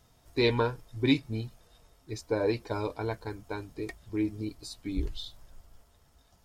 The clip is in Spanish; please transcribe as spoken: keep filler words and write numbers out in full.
Tema "Britney" está dedicado a la cantante Britney Spears.